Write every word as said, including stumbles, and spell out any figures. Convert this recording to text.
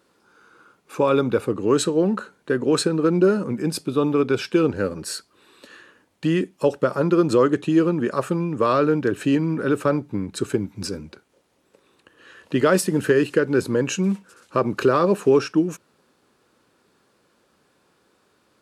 vor allem der Vergrößerung der Großhirnrinde und insbesondere des Stirnhirns, die auch bei anderen Säugetieren wie Affen, Walen, Delfinen und Elefanten zu finden sind. Die geistigen Fähigkeiten des Menschen haben klare Vorstufen